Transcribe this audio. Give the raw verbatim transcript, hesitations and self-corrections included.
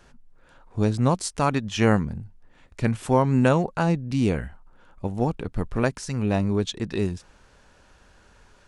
who has not studied German can form no idea of what a perplexing language it is.